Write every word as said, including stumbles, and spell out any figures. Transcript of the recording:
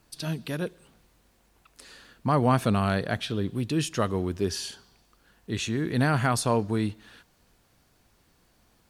don't get it. My wife and I actually, we do struggle with this issue. In our household, we